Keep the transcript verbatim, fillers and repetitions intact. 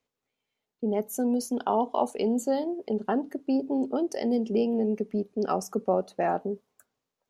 Die Netze müssen auch auf Inseln, in Randgebieten und in entlegenen Gebieten ausgebaut werden.